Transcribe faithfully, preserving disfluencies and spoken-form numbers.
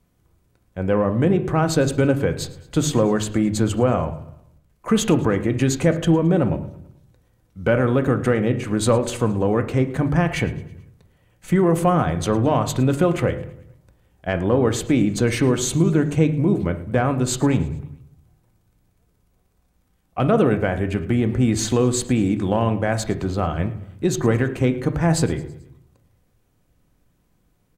And there are many process benefits to slower speeds as well. Crystal breakage is kept to a minimum. Better liquor drainage results from lower cake compaction. Fewer fines are lost in the filtrate. And lower speeds assure smoother cake movement down the screen. Another advantage of B M P's slow speed, long basket design is greater cake capacity.